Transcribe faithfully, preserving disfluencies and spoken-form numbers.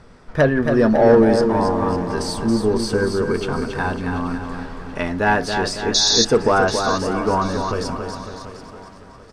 Competitively, I'm always on the Swooble server, which I'm admin on, and that's just, it's, it's a blast on there. You go on there and play some